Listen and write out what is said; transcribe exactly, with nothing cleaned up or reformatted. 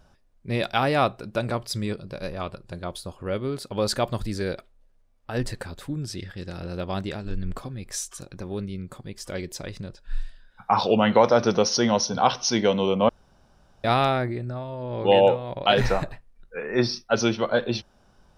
Nee, ah ja, dann gab es mehr, ja, dann gab es noch Rebels, aber es gab noch diese alte Cartoon-Serie da, da waren die alle in einem Comics, da wurden die in Comic-Style gezeichnet. Ach, oh mein Gott, Alter, das Ding aus den achtzigern oder neunzigern. Ja, genau, wow, genau. Alter. Ich, also ich, ich